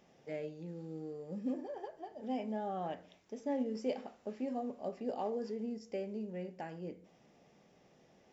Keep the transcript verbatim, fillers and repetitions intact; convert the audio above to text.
dare you right not just now you said a few a few hours already standing very tired